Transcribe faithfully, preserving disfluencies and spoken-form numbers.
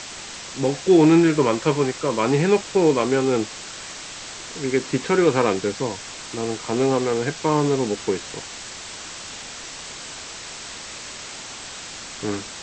먹고 오는 일도 많다 보니까 많이 해놓고 나면은 이게 뒤처리가 잘 안 돼서 나는 가능하면 햇반으로 먹고 있어. 응.